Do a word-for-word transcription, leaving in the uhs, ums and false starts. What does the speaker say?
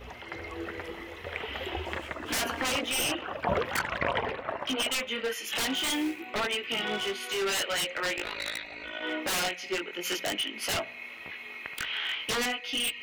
That's okay, G. You can either do the suspension, or you can just do it like a regular. But I like to do it with the suspension, so you're going to keep